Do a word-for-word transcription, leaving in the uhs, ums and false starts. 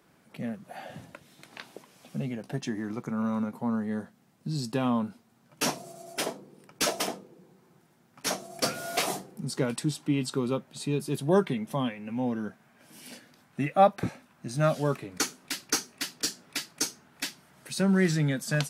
Can't. I'm gonna get a picture here. Looking around the corner here. This is down. It's got two speeds. Goes up. See, it's it's working fine. The motor. The up is not working. For some reason, it senses.